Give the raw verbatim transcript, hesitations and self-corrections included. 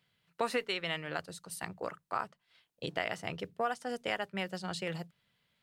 positiivinen yllätys, kun sen kurkkaat itse ja senkin puolesta sä tiedät, miltä se on sillä